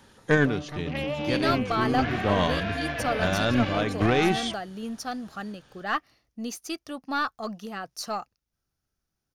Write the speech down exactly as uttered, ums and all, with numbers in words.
Ernestine getting through to God and by grace लिन्छन् भन्ने कुरा निश्चित रूपमा अज्ञात छ।